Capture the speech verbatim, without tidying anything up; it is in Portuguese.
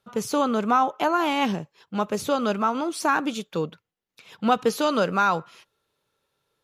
Uma pessoa normal, ela erra. Uma pessoa normal não sabe de tudo. Uma pessoa normal